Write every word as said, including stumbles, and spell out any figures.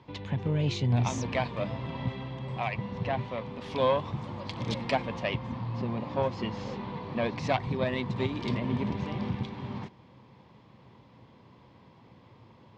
Preparations. Uh, I'm the gaffer. I gaffer the floor with gaffer tape, so when the horses know exactly where they need to be in any given scene.